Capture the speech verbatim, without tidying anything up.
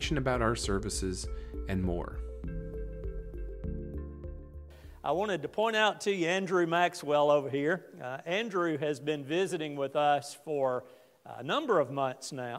about our services, and more. I wanted to point out to you Andrew Maxwell over here. Uh, Andrew has been visiting with us for a number of months now.